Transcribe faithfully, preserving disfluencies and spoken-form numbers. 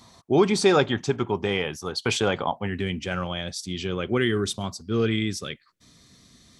What would you say like your typical day is, especially like when you're doing general anesthesia? Like, what are your responsibilities? Like,